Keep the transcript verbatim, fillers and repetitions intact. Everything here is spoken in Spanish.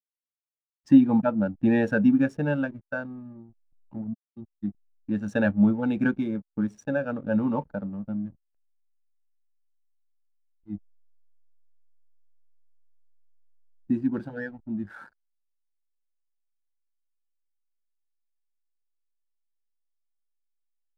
Sí, con Batman. Tiene esa típica escena en la que están como sí, y esa escena es muy buena y creo que por esa escena ganó ganó un Oscar, ¿no? También. Sí, sí, sí, por eso me había confundido.